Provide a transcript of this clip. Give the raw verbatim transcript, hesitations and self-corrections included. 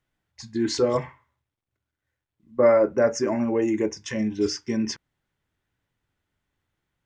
to do so, but that's the only way you get to change the skin